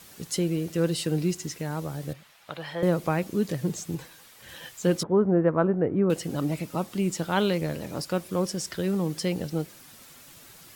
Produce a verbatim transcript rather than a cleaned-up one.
tv, det var det journalistiske arbejde, og der havde jeg jo bare ikke uddannelsen. Så jeg troede, at jeg var lidt naiv og tænkte, at jeg kan godt blive tilrettelægger, eller jeg kan også godt få lov til at skrive nogle ting og sådan noget.